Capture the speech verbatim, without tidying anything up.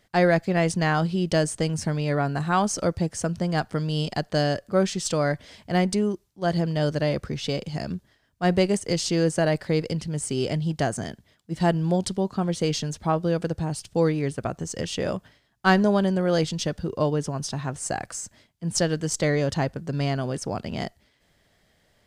I recognize now he does things for me around the house or picks something up for me at the grocery store, and I do let him know that I appreciate him. My biggest issue is that I crave intimacy and he doesn't. We've had multiple conversations probably over the past four years about this issue. I'm the one in the relationship who always wants to have sex instead of the stereotype of the man always wanting it.